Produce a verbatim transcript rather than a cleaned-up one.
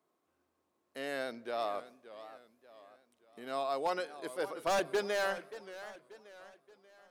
And, uh, and, uh, you know, I wanted, if, if, if I had been there,